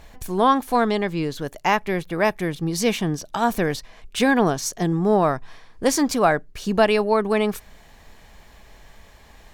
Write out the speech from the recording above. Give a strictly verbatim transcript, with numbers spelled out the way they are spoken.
long-form interviews with actors, directors, musicians, authors, journalists, and more. Listen to our Peabody Award-winning